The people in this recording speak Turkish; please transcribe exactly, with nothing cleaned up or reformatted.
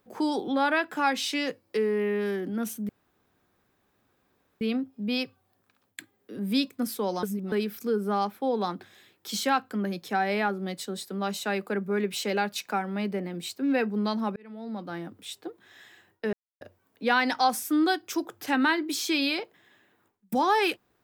kullara karşı e, nasıl diyeyim bir weakness olan, zayıflığı, zaafı olan kişi hakkında hikaye yazmaya çalıştığımda aşağı yukarı böyle bir şeyler çıkarmayı denemiştim ve bundan haberim olmadan yapmıştım. Ee, yani aslında çok temel bir şeyi vay